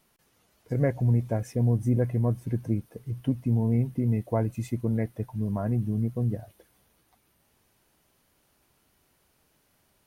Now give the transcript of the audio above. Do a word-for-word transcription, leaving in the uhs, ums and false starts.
Per me comunità sia Mozilla che Moz Retreat e tutti i momenti nei quali ci si connette come umani gli uni con gli altri.